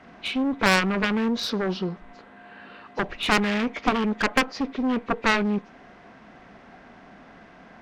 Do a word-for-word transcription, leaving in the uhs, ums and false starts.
čím plánovaném svozu. Občané, kterým kapacitně popelnice